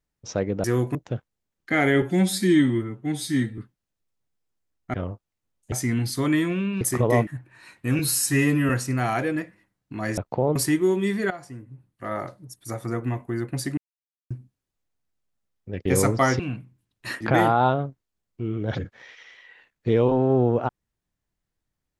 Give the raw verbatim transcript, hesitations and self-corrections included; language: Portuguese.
Consegue dar Eu, conta? cara, eu consigo, eu consigo. Legal. Assim, eu não sou nenhum, você entende? Coloca Nenhum sênior assim na área, né? Mas eu a conta. consigo me virar assim, pra se precisar fazer alguma coisa, eu consigo. Daqui Essa eu parte, se hum, de bem? ficar. Né? Eu.